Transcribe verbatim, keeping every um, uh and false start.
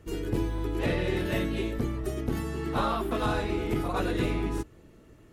Eleni, Afelai, Afelai.